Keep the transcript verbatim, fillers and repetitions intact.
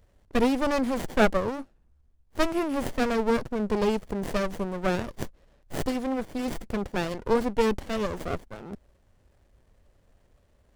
But even in his trouble, thinking his fellow workmen believed themselves in the right, Stephen refused to complain or to build tales of them.